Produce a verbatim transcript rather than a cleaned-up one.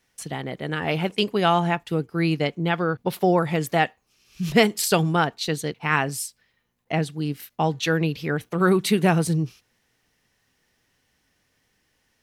unprecedented. And I, I think we all have to agree that never before has that meant so much as it has as we've all journeyed here through two thousand